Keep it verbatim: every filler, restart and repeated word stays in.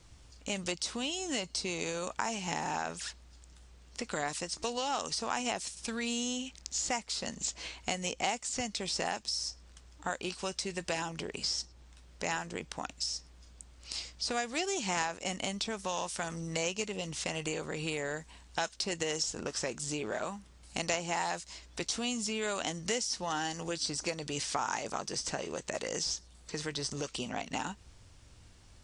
In between the two, I have the graph that's below. So I have three sections, and the x-intercepts are equal to the boundaries, boundary points. So I really have an interval from negative infinity over here up to this, it looks like zero. And I have between zero and this one, which is going to be five. I'll just tell you what that is, because we're just looking right now.